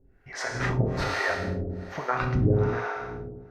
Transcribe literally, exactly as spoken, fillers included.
Ihr seid verrückt zu werden. Wonach dir?